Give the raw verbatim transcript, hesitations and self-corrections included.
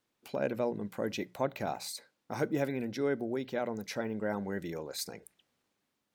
Player Development Project podcast. I hope you're having an enjoyable week out on the training ground wherever you're listening.